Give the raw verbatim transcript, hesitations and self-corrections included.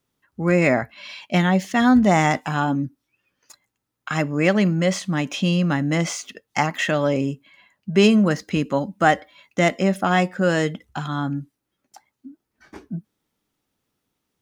rare. And I found that um, I really missed my team. I missed actually being with people, but that if I could um,